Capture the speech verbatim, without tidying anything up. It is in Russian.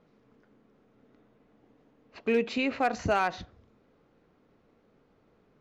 включи форсаж